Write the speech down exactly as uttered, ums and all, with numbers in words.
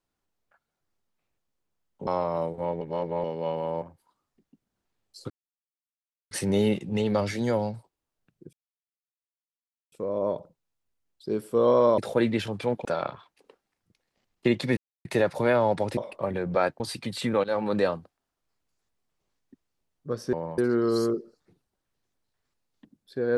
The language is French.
Waouh, waouh, waouh, waouh, waouh. C'est Ney- Neymar Junior, hein. Fort. C'est Les fort. trois Ligues des Champions, quand t'as- quelle équipe était la première à remporter oh, le bat consécutif dans l'ère moderne? Bah, c'est Oh, le. C'est